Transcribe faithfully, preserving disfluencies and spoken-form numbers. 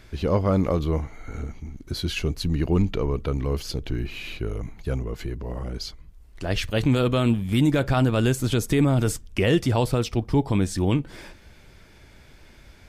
Ich auch ein, also äh, es ist schon ziemlich rund, aber dann läuft es natürlich äh, Januar, Februar heiß. Gleich sprechen wir über ein weniger karnevalistisches Thema, das Geld, die Haushaltsstrukturkommission.